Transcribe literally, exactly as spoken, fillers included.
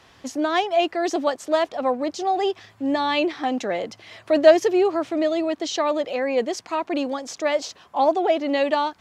It's nine acres of what's left of originally nine hundred. For those of you who are familiar with the Charlotte area, this property once stretched all the way to Noda